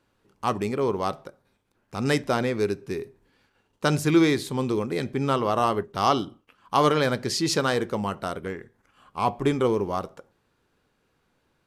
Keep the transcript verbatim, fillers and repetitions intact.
அப்படிங்கிற ஒரு வார்த்தை. தன்னைத்தானே வெறுத்து தன் சிலுவையை சுமந்து கொண்டு என் பின்னால் வராவிட்டால் அவர்கள் எனக்கு சீஷனாக இருக்க மாட்டார்கள் அப்படின்ற ஒரு வார்த்தை.